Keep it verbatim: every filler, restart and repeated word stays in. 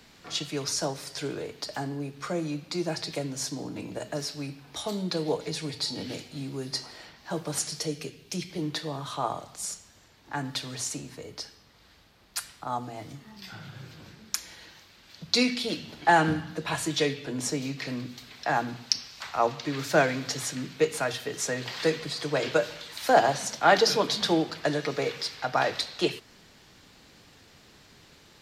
of yourself through it, and we pray you do that again this morning, that as we ponder what is written in it, you would help us to take it deep into our hearts and to receive it. Amen. Do keep um, the passage open so you can, um, I'll be referring to some bits out of it, so don't put it away. But first, I just want to talk a little bit about gifts.